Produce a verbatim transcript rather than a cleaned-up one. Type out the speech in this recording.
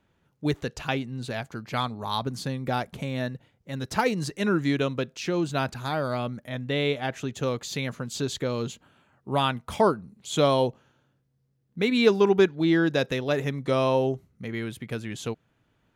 with the Titans after John Robinson got canned, and the Titans interviewed him but chose not to hire him, and they actually took San Francisco's Ron Carton. So maybe a little bit weird that they let him go. Maybe it was because he was so